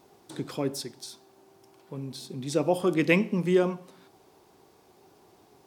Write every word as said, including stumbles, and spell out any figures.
gekreuzigt. Und in dieser Woche gedenken wir